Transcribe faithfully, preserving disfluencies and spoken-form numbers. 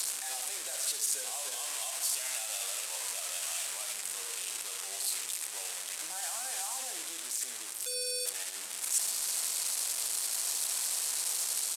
And I think that's just the... I'm, I'm, I'm staring at that letterbox out there, mate, waiting for the, the lawsuits rolling. Mate, I don't, I don't give a single...